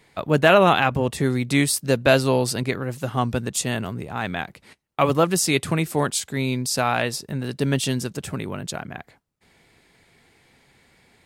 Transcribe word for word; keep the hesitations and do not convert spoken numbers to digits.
would that allow Apple to reduce the bezels and get rid of the hump and the chin on the iMac? I would love to see a twenty-four inch screen size in the dimensions of the twenty-one inch iMac.